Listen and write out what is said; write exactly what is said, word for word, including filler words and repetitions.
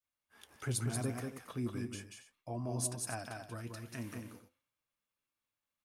Prismatic cleavage almost at right angle.